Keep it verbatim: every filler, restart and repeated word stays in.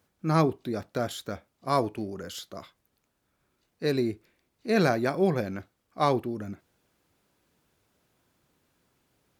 nauttia tästä autuudesta. Eli elä ja olen autuuden